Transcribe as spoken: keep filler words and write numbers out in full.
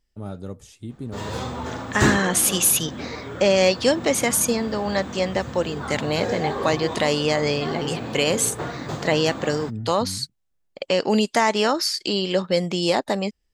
Más dropshipping o algo así. Ah, sí, sí. Eh, yo empecé haciendo una tienda por internet en el cual yo traía del AliExpress, traía Ujú. productos eh, unitarios y los vendía también.